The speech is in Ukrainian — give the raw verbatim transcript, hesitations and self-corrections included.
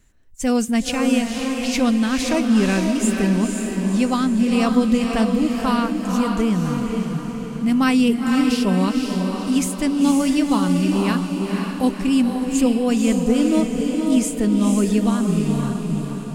Це означає, що наша віра в істину, Євангелія води та духа єдина. Немає іншого істинного Євангелія, окрім цього єдиного істинного Євангелія.